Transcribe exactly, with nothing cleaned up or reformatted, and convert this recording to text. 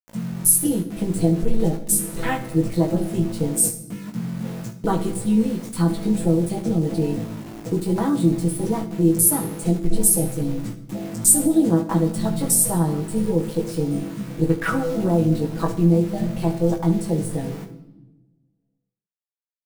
Sleek contemporary looks, packed with clever features. Like its unique touch control technology, which allows you to select the exact temperature setting. So why not add a touch of style to your kitchen with a cool range of coffee maker, kettle and toaster?